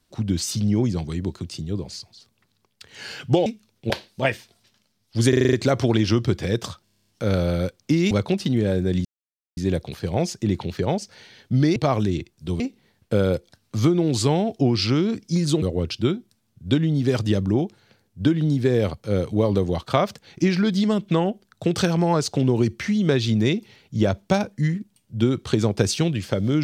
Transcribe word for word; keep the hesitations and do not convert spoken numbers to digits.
beaucoup de signaux, ils envoyaient beaucoup de signaux dans ce sens. Bon, on, bref, vous êtes là pour les jeux peut-être, euh, et on va continuer à analyser la conférence et les conférences, mais parler d'Overwatch, euh, venons-en aux jeux. Ils ont Overwatch deux, de l'univers Diablo, de l'univers euh, World of Warcraft, et je le dis maintenant, contrairement à ce qu'on aurait pu imaginer, il n'y a pas eu de présentation du fameux